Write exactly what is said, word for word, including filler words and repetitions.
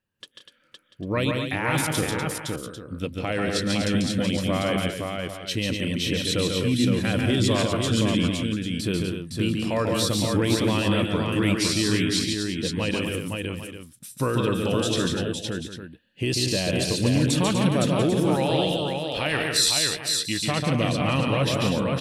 Right, right after, after the Pirates' nineteen twenty-five championship, so he didn't have his opportunity to be part of some great lineup or great series that might have might have further bolstered his status. But when you're talking about overall Pirates, you're talking about Mount Rushmore